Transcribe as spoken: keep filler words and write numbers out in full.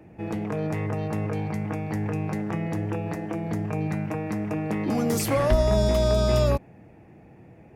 When the smoke